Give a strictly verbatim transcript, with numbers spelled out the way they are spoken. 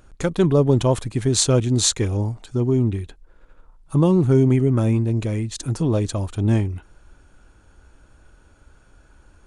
Captain Blood went off to give his surgeon's skill to the wounded, among whom he remained engaged until late afternoon.